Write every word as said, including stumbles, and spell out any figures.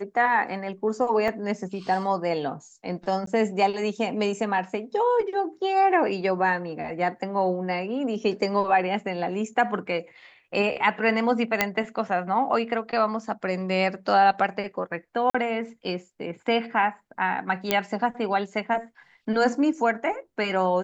ahorita en el curso voy a necesitar modelos. Entonces ya le dije, me dice Marce, yo, yo quiero. Y yo, va, amiga, ya tengo una ahí. Dije, y tengo varias en la lista porque eh, aprendemos diferentes cosas, ¿no? Hoy creo que vamos a aprender toda la parte de correctores, este, cejas, a maquillar cejas. Igual cejas no es mi fuerte, pero